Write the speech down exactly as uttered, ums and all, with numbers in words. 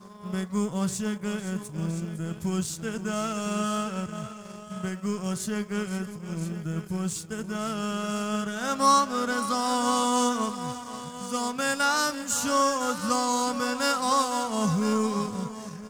بگو عاشقت مونده پشت در، بگو عاشقت مونده پشت در. امام رضا زامنم شد زامن آهو،